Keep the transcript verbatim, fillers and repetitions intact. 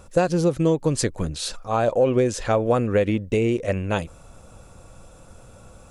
That is of no consequence. I always have one ready day and night.